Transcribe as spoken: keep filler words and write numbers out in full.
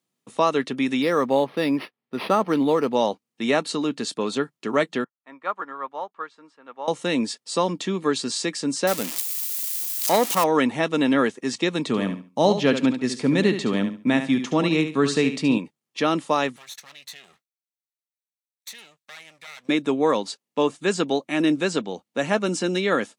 the Father to be the heir of all things, the sovereign Lord of all, the absolute disposer, director, and governor of all persons and of all things. Psalm two verses six and seven. All power in heaven and earth is given to him, all judgment is committed to him. Matthew twenty-eight verse eighteen, John five verse twenty-two. two. By him God made the worlds, both visible and invisible, the heavens and the earth,